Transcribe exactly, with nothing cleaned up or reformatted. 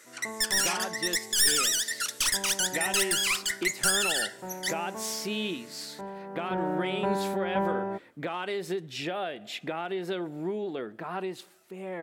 God just is. God is eternal. God sees. God reigns forever. God is a judge. God is a ruler. God is fair.